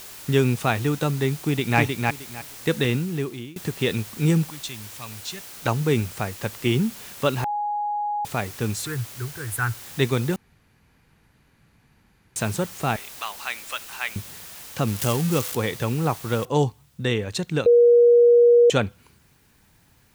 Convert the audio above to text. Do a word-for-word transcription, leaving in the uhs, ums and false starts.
nhưng phải lưu tâm đến quy định này. Tiếp đến lưu ý thực hiện nghiêm quy trình phòng chiết đóng bình phải thật kín, vận hành phải thường xuyên, đúng thời gian để nguồn nước sản xuất phải bảo hành vận hành thẩm thấu ngược của hệ thống lọc rờ o để ở chất lượng chuẩn.